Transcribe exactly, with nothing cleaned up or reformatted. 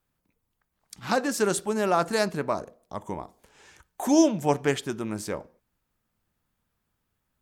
Haideți să răspundem la a treia întrebare acum. Cum vorbește Dumnezeu?